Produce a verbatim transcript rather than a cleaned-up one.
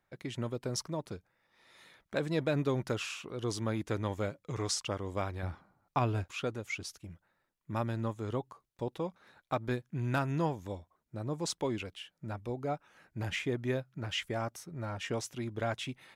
jakieś nowe tęsknoty. Pewnie będą też rozmaite nowe rozczarowania, ale przede wszystkim mamy nowy rok po to, aby na nowo, na nowo spojrzeć na Boga, na siebie, na świat, na siostry i braci